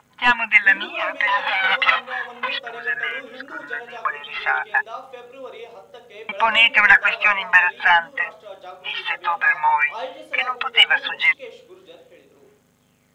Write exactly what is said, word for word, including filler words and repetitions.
Chiamo della mia, per esempio. Mi scusa lei, mi scusa lei, quale risata. Mi ponete una questione imbarazzante, disse Tobermory, che non poteva suggerire.